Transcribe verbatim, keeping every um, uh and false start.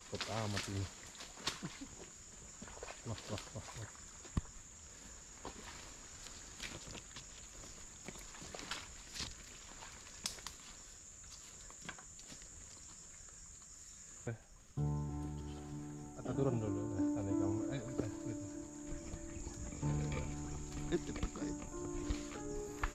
Pot amat ini. Wah, wah, wah, wah. Atau turun dulu, eh, tadi kamu, eh, udah, gitu. Itu terkait.